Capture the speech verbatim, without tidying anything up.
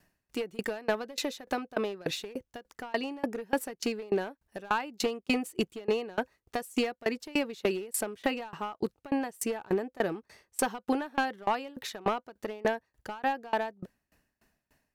नवदशशतं तमे वर्षे तत्कालीनगृहसचिवेन राय जेन्किन्स् इत्यनेन तस्य परिचयविषये संशयाः उत्पन्नस्य अनन्तरं सः पुनः रॉयल क्षमापत्रेण कारागारात्